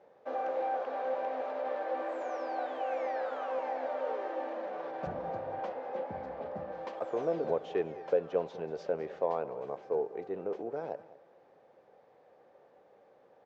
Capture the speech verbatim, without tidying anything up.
I remember watching Ben Johnson in the semi-final and I thought he didn't look all that.